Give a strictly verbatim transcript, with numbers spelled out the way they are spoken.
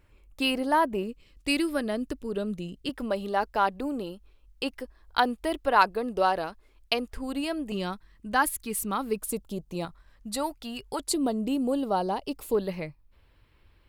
ਕੇਰਲਾ ਦੇ ਤਿਰੂਵਨੰਤਪੁਰਮ ਦੀ ਇੱਕ ਮਹਿਲਾ ਕਾਢੂ ਨੇ ਇੱਕ ਅੰਤਰ ਪਰਾਗਣ ਦੁਆਰਾ ਐਂਥੂਰੀਅਮ ਦੀਆਂ ਦਸ ਕਿਸਮਾਂ ਵਿਕਸਿਤ ਕੀਤੀਆਂ, ਜੋ ਕੀ ਉੱਚ ਮੰਡੀ ਮੁੱਲ ਵਾਲਾ ਇੱਕ ਫੁੱਲ ਹੈ।